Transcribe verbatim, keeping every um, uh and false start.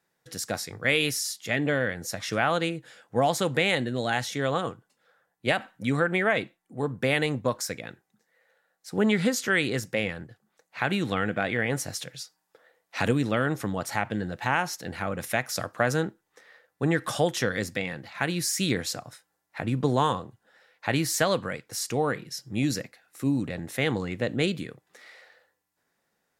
discussing race, gender, and sexuality were also banned in the last year alone. Yep, you heard me right. We're banning books again. So when your history is banned, how do you learn about your ancestors? How do we learn from what's happened in the past and how it affects our present? When your culture is banned, how do you see yourself? How do you belong? How do you celebrate the stories, music, food, and family that made you?